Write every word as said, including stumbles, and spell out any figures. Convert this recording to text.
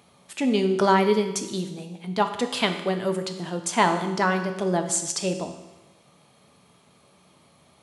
Afternoon glided into evening, and Doctor Kemp went over to the hotel and dined at the Levises' table.